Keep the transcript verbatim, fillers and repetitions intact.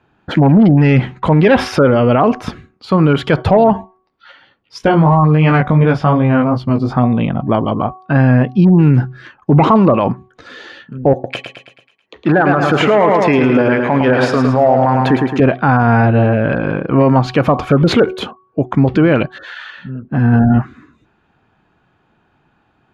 små minikongresser överallt som nu ska ta stämmohandlingarna, kongresshandlingarna, landsmöteshandlingarna, bla bla bla, eh, in och behandla dem. Mm. Och lämna förslag till kongressen vad man tycker är, vad man ska fatta för beslut och motivera det. Mm. Eh,